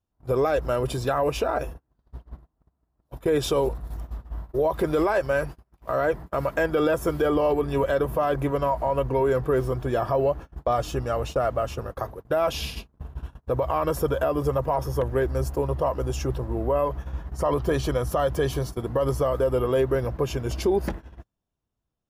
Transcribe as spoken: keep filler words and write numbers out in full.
the light, man, which is Yahawashi. Okay, so walk in the light, man. All right, I'm going to end the lesson there, Lord, when you were edified, giving all honor, glory, and praise unto Yahweh. Ba'ashim Yahawashi, Ba'ashim Yakakwadash. Double honors to the elders and apostles of great millstone who taught me this truth and rule well. Salutation and citations to the brothers out there that are laboring and pushing this truth.